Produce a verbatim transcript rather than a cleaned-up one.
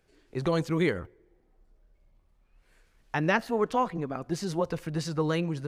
is going through here. And that's what we're talking about. This is what the, this is the language the